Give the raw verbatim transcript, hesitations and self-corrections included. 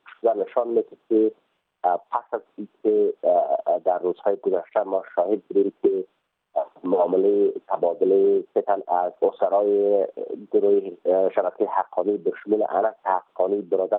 زن نشان میده که پس از اینکه در روزهای گذشته ما شاهد بودیم که معامله تبادله ستن از اسرای گروه شبکه حقانی به شمول انس حقانی برادر